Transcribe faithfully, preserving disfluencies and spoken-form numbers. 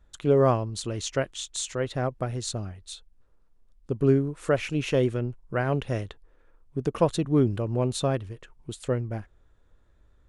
muscular arms lay stretched straight out by his sides. The blue, freshly shaven, round head, with the clotted wound on one side of it, was thrown back.